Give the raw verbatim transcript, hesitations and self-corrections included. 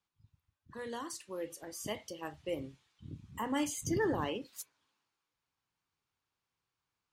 Her last words are said to have been, "Am I still alive?"